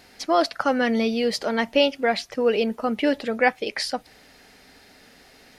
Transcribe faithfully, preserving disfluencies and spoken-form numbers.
It is most commonly used on a paintbrush tool in computer graphics software.